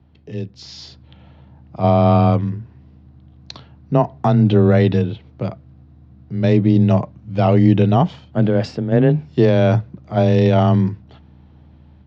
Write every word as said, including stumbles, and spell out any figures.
it's um, not underrated, but maybe not valued enough. Underestimated? Yeah. I um,